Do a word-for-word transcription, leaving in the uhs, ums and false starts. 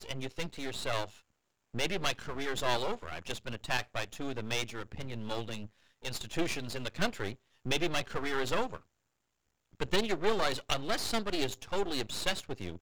and you think to yourself, maybe my career's all over. I've just been attacked by two of the major opinion-molding institutions in the country. Maybe my career is over. But then you realize, unless somebody is totally obsessed with you,